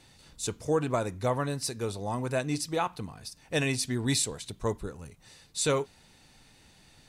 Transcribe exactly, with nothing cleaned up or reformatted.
supported by the governance that goes along with that, needs to be optimized, and it needs to be resourced appropriately. So